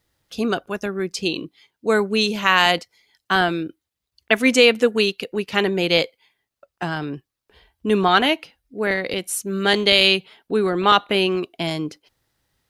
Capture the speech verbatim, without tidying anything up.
came up with a routine where we had um, every day of the week, we kind of made it um, mnemonic, where it's Monday, we were mopping and